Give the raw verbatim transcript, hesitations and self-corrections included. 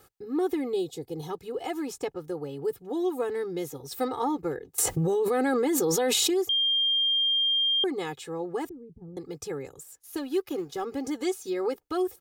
Mother Nature can help you every step of the way with Wool Runner Mizzles from Allbirds. Wool Runner Mizzles are shoes for natural weather-repellent materials, so you can jump into this year with both